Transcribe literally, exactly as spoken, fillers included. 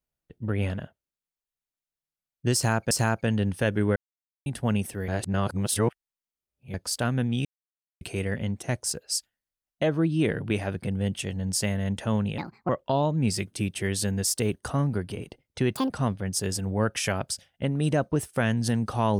Brianna. This happened, happened in February twenty twenty-three at Nogmasro, I'm a music educator in Texas. Every year we have a convention in San Antonio where all music teachers in the state congregate to attend conferences and workshops and meet up with friends and colleagues.